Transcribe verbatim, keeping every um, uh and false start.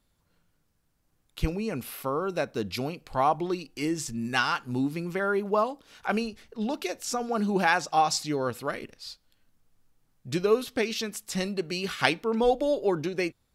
Can we infer that the joint probably is not moving very well? I mean, look at someone who has osteoarthritis. Do those patients tend to be hypermobile, or do they